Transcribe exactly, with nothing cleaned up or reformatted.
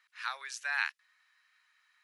How is that?